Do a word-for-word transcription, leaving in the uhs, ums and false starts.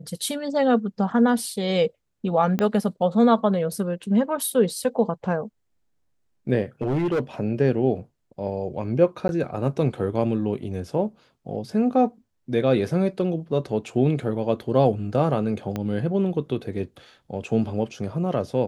이제 취미생활부터 하나씩 이 완벽에서 벗어나가는 연습을 좀 해볼 수 있을 것 같아요. 네, 오히려 반대로 어, 완벽하지 않았던 결과물로 인해서 어, 생각 내가 예상했던 것보다 더 좋은 결과가 돌아온다라는 경험을 해보는 것도 되게 어, 좋은 방법 중에 하나라서